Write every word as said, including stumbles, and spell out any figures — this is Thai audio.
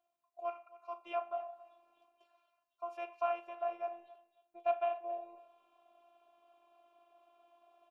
คนเขาเตรียมมาเขาเซ็นไฟเซ็นอะไรกันตั้งแต่แปดโมง